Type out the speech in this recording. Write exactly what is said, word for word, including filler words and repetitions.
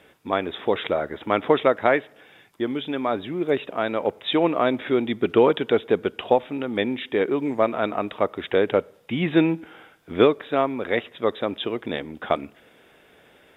meines Vorschlages. Mein Vorschlag heißt, wir müssen im Asylrecht eine Option einführen, die bedeutet, dass der betroffene Mensch, der irgendwann einen Antrag gestellt hat, diesen wirksam, rechtswirksam zurücknehmen kann.